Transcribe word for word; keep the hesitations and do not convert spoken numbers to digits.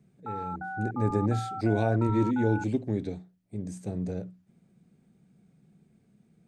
Ee, ne, ne denir? Ruhani bir yolculuk muydu Hindistan'da?